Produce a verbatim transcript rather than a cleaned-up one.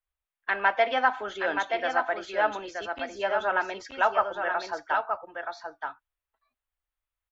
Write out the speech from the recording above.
En matèria de fusions i desaparició de municipis hi ha dos elements clau que convé ressaltar.